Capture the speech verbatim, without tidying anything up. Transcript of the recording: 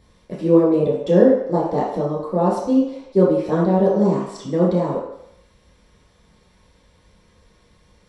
If you are made of dirt, like that fellow Crosby, you'll be found out at last, no doubt.